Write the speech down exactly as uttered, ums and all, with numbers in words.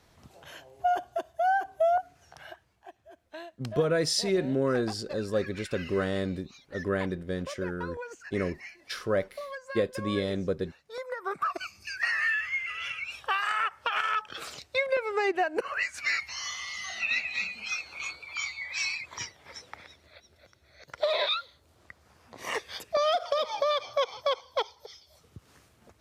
But I see it more as as like a, just a grand a grand adventure, you know, trek, get to the end, but the You've never made You've never made that noise.